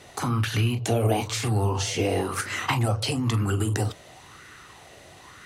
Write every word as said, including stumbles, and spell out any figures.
Complete the ritual, Shiv, and your kingdom will be built.